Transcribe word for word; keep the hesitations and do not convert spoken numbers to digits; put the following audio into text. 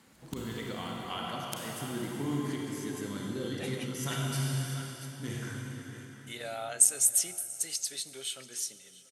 Cool, ich denke, ah, doch, jetzt haben wir die Kurve gekriegt, das ist jetzt ja mal wieder richtig interessant. Ja, es, es zieht sich zwischendurch schon ein bisschen hin.